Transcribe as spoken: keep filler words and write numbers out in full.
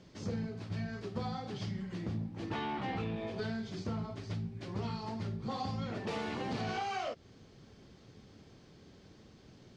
Said everybody shoot me. Then she stops around the corner.